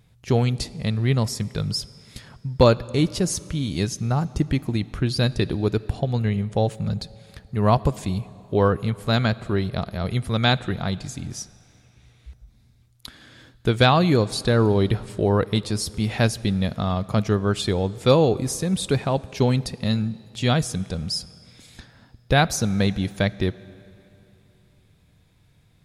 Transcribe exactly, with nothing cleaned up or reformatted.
joint and renal symptoms. But H S P is not typically presented with a pulmonary involvement, neuropathy, or inflammatory, uh, inflammatory eye disease. The value of steroid for H S P has been uh, controversial, though it seems to help joint and G I symptoms. Dapsone may be effective